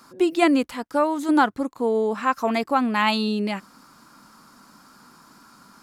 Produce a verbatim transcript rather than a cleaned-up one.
बिगियाननि थाखोआव जुनारफोरखौ हाखावनायखौ आं नायनो